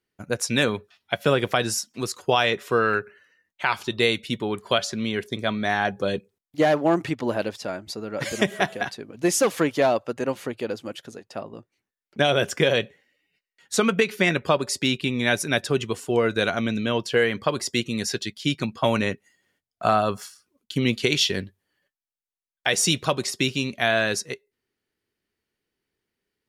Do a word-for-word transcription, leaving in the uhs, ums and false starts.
that's new. I feel like if I just was quiet for half the day, people would question me or think I'm mad, but yeah, I warn people ahead of time so they're, they don't freak out too much. They still freak out, but they don't freak out as much because I tell them. No, that's good. So I'm a big fan of public speaking, and, as, and I told you before that I'm in the military, and public speaking is such a key component of communication. I see public speaking as a,